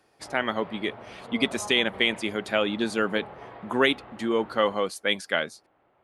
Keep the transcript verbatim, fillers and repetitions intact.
Next time, I hope you get you get to stay in a fancy hotel. You deserve it. Great duo co-host. Thanks, guys.